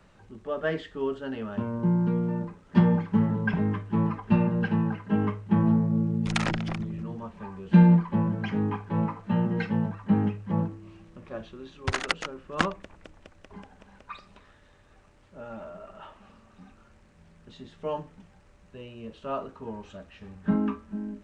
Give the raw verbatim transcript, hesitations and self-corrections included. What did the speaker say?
by bass chords anyway. Using all my fingers. Okay, so this is what we've got so far. Uh, this is from the start of the choral section.